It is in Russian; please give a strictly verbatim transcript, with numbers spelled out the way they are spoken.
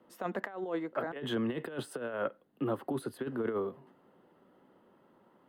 Там такая логика. Опять же, мне кажется, на вкус и цвет, говорю,